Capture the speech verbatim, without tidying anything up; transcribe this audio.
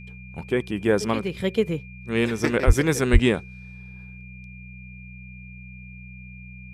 אוקיי? כי הגיע הזמן... חיכיתי, חיכיתי. אז הנה זה מגיע.